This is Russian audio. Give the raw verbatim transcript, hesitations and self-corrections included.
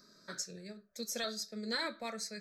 Я вот тут сразу вспоминаю пару своих